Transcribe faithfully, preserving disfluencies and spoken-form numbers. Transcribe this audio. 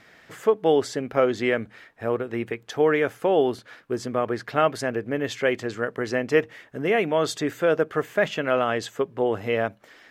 Football symposium held at the Victoria Falls with Zimbabwe's clubs and administrators represented, and the aim was to further professionalise football here.